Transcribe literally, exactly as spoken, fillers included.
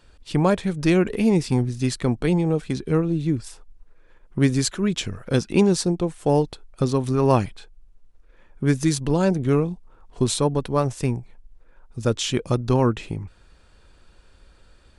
He might have dared anything with this companion of his early youth, with this creature as innocent of fault as of the light, with this blind girl who saw but one thing, that she adored him.